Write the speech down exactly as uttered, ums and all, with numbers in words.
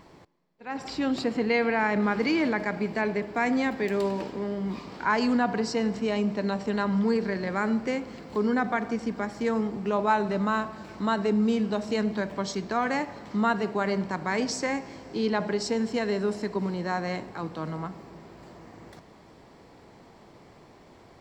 Traction se celebra en Madrid, en la capital de España, pero um, hay una presencia internacional muy relevante, con una participación global de más, más de mil doscientos expositores, más de cuarenta países y la presencia de doce comunidades autónomas.